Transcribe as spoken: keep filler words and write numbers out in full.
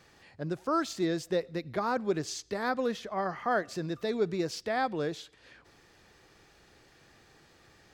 And the first is that, that God would establish our hearts and that they would be established